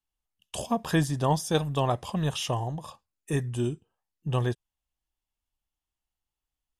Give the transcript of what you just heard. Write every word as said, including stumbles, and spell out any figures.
Trois présidents servent dans la première chambre et deux dans les